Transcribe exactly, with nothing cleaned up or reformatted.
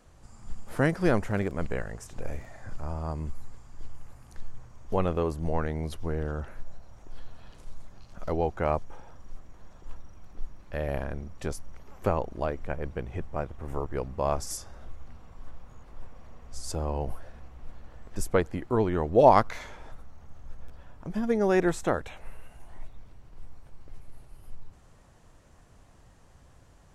Frankly, I'm trying to get my bearings today. Um, one of those mornings where I woke up and just felt like I had been hit by the proverbial bus. So, despite the earlier walk, I'm having a later start.